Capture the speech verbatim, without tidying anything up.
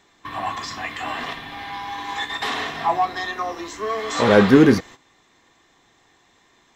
Oh, this night gone. I want men in all these rooms. Oh, that dude is